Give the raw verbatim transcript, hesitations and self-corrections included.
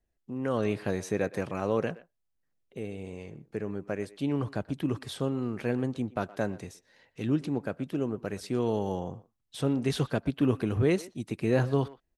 No deja de ser aterradora, eh, pero me parece, tiene unos capítulos que son realmente impactantes. El último capítulo me pareció, son de esos capítulos que los ves y te quedas dos